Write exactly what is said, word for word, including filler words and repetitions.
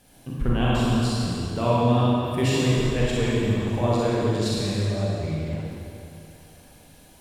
pronouncements and dogma officially perpetuated in a quasi-religious manner by the media.